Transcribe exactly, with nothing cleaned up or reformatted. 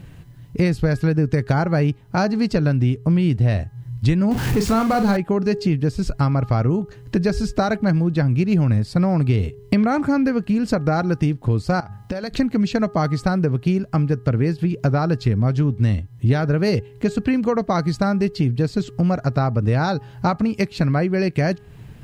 इस फैसले के उत्ते कार्रवाई अज भी चलण की उम्मीद है, जिन्हों इस्लामाबाद हाईकोर्ट के चीफ जस्टिस आमर फारूक ते जस्टिस तारक महमूद जहांगीरी होने सुनाउणगे। इमरान खान के वकील सरदार लतीफ खोसा ते इलेक्शन कमीशन ऑफ पाकिस्तान के वकील अमजद परवेज भी अदालत च मौजूद ने। याद रहे कि सुप्रीम कोर्ट ऑफ पाकिस्तान के चीफ जस्टिस उमर अता बंदयाल अपनी एक सुनवाई वेले कह